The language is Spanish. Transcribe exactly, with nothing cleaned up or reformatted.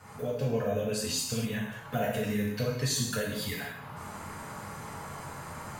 cuatro borradores de historia para que el director Tezuka eligiera.